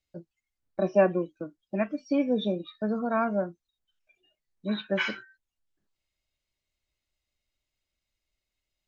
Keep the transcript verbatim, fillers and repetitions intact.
pra ser adulto. Não é possível, gente. Coisa horrorosa. Gente, pensa...